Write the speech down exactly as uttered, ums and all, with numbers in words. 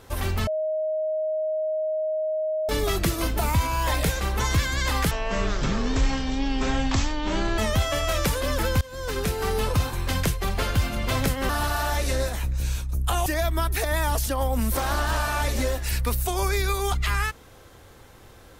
On fire before you I